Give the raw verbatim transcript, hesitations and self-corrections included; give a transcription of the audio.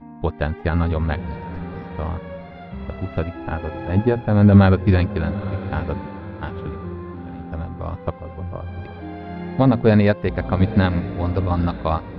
potenciál nagyon meg a, a huszadik században egyértelműen, de már a tizenkilencedik század második szerintem ebben a szakaszban tartozik. Vannak olyan értékek, amit nem gondol annak a